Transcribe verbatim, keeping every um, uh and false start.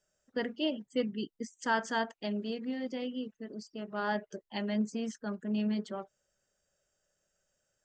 करके फिर भी इस साथ साथ एमबीए भी हो जाएगी, फिर उसके बाद एमएनसीज कंपनी में जॉब।